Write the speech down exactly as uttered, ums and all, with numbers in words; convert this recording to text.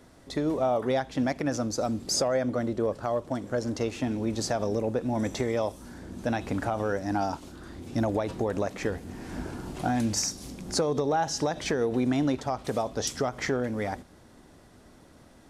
Two uh, reaction mechanisms. I'm sorry I'm going to do a PowerPoint presentation. We just have a little bit more material than I can cover in a, in a whiteboard lecture. And so the last lecture, we mainly talked about the structure and reaction.